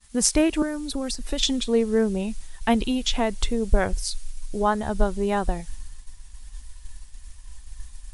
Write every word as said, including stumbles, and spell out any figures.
The staterooms were sufficiently roomy, and each had two berths, one above the other.